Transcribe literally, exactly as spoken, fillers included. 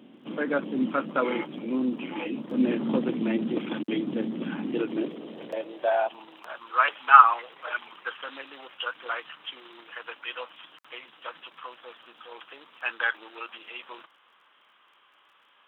Ragazzi in passata week when the COVID nineteen related illness, and, um, and right now um, the family would just like to have a bit of space just to process this whole thing, and that we will be able